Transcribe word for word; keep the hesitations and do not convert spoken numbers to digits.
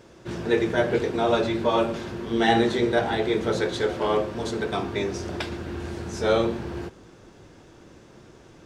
The de facto technology for managing the I T infrastructure for most of the companies. So